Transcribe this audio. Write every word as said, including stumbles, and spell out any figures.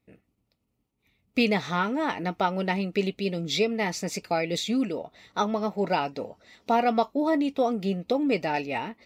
Pinahanga ng pangunahing Pilipinong gymnast na si Carlos Yulo ang mga hurado para makuha nito ang gintong medalya